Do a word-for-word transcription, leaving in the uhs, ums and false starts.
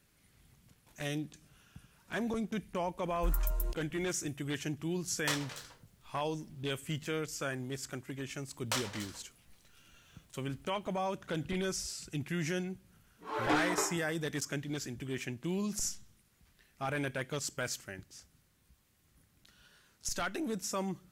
And I'm going to talk about continuous integration tools and how their features and misconfigurations could be abused. So we'll talk about continuous intrusion, why C I, that is continuous integration tools, are an attacker's best friends. Starting with some